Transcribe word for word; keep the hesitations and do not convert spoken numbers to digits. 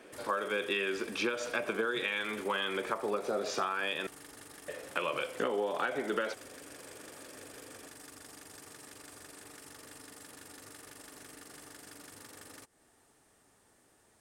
Part of it is just at the very end when the couple lets out a sigh, and I love it. Oh, well, I think the best...